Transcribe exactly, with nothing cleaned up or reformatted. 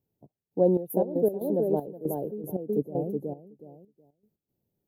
When your celebration of life is prepaid today,